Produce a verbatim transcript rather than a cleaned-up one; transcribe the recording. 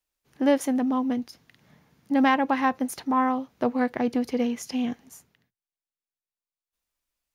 lives in the moment. No matter what happens tomorrow, the work I do today stands.